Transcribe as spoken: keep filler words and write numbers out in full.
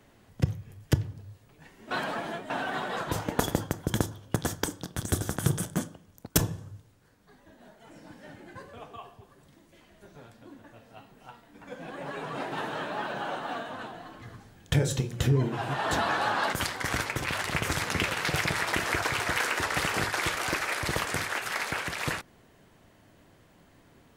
Testing two.